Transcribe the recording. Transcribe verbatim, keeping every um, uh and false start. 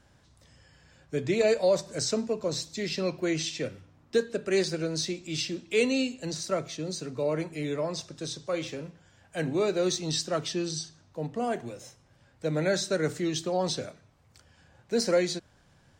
The D A asked a simple constitutional question. Did the presidency issue any instructions regarding Iran's participation, and were those instructions complied with? The minister refused to answer. This raises